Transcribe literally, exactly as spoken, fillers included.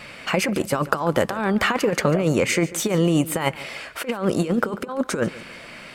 还是比较高的。当然，他这个承认也是建立在非常严格标准